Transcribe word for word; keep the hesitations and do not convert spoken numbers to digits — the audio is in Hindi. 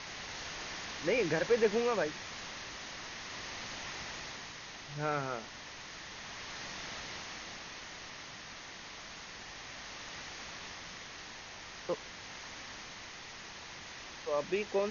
नहीं घर पे देखूंगा भाई। हाँ हाँ। तो, तो अभी कौन